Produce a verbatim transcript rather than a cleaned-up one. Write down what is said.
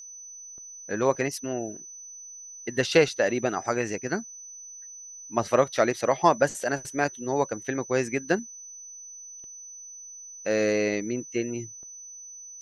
اللي هو كان اسمه الدشاش تقريبا او حاجه زي كده. ما اتفرجتش عليه بصراحه، بس انا سمعت ان هو كان فيلم كويس جدا. آه مين تاني؟